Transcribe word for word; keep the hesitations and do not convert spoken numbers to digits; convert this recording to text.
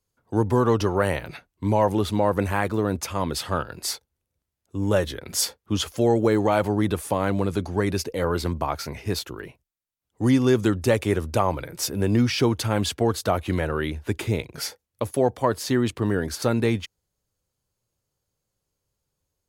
Roberto Duran, Marvelous Marvin Hagler, and Thomas Hearns. Legends, whose four-way rivalry defined one of the greatest eras in boxing history. Relive their decade of dominance in the new Showtime sports documentary, The Kings, a four-part series premiering Sunday,